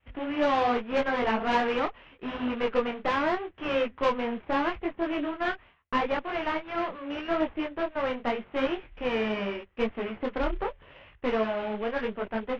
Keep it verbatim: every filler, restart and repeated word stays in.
estudio lleno de la radio y me comentaban que comenzaba este Sol y Luna allá por el año mil novecientos noventa y seis, que, que se dice pronto, pero bueno, lo importante es